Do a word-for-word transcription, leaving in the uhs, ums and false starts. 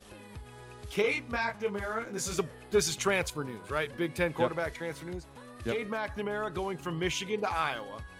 Cade McNamara, and this is a this is transfer news, right? Big Ten quarterback yep. transfer news. Yep. Cade McNamara going from Michigan to Iowa.